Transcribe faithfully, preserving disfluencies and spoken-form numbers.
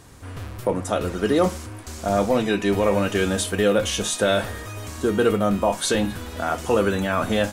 from the title of the video. Uh, what I'm going to do, what I want to do in this video, let's just uh, do a bit of an unboxing, uh, pull everything out here,